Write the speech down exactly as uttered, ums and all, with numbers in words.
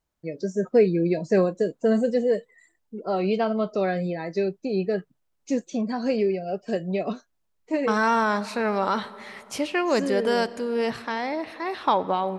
有就是会游泳，所以我这真的是就是呃遇到那么多人以来，就第一个就听他会游泳的朋友。对，啊，是吗？其实我觉得是对，还还好吧。